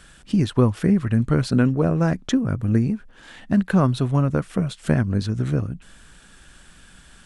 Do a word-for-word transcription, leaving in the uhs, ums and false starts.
He is well favored in person and well liked too, I believe, and comes of one of the first families of the village.